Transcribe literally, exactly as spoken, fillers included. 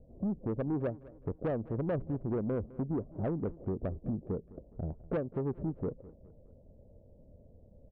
吸血什么意思啊？就灌池，什么叫吸血？就是没有实际含义的词叫吸血啊，灌池是吸血。